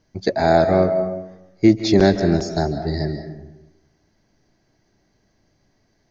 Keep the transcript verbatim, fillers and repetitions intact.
که اعراب هیچی نتونستن بهم